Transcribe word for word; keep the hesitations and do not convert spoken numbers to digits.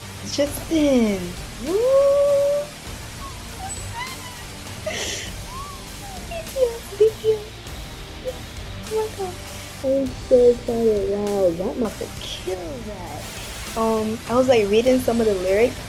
Justin! Woo! Did you? Oh my god. I'm so excited. Wow, that must have killed that. Um, I was like reading some of the lyrics